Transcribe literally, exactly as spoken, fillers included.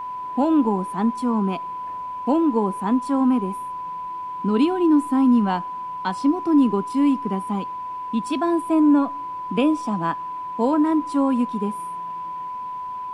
本郷三丁目、本郷三丁目です。乗り降りの際には足元にご注意ください。いちばん線の電車は方南町行きです。